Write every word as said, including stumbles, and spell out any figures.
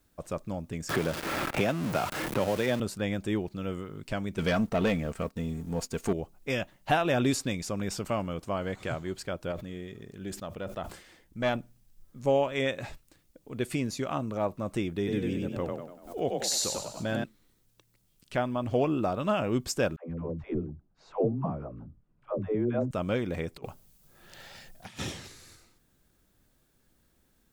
alltså att någonting skulle hända. Det har det ännu så länge inte gjort. Nu kan vi inte vänta längre för att ni måste få er härliga lyssning som ni ser fram emot varje vecka. Vi uppskattar att ni lyssnar på detta. Men vad är... Och det finns ju andra alternativ, det är det du är inne på också. Men kan man hålla den här uppställningen då till sommaren? För det är ju nästa möjlighet då.